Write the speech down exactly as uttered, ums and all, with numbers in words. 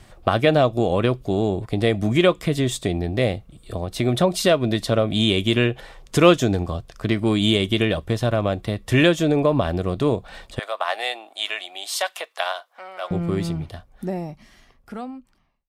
막연하고 어렵고 굉장히 무기력해질 수도 있는데 어, 지금 청취자분들처럼 이 얘기를 들어주는 것, 그리고 이 얘기를 옆에 사람한테 들려주는 것만으로도 저희가 많은 일을 이미 시작했다라고 음. 보여집니다. 네, 그럼